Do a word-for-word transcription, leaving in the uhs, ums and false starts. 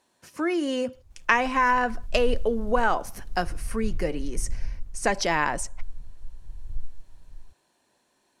Free, I have a wealth of free goodies, such as